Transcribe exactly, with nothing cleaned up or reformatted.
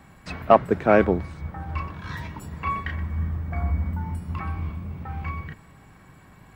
up the cables.